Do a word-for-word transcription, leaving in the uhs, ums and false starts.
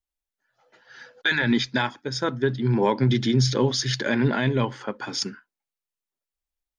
Wenn er nicht nachbessert, wird ihm morgen die Dienstaufsicht einen Einlauf verpassen.